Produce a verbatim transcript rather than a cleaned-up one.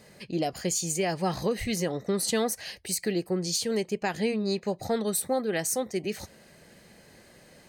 Il a précisé avoir refusé en conscience puisque les conditions n'étaient pas réunies pour prendre soin de la santé des Français.